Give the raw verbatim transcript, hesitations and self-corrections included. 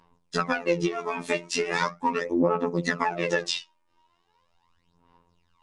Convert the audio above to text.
capanɗe jeegom fecce hakkunde warata ko capanɗe tati.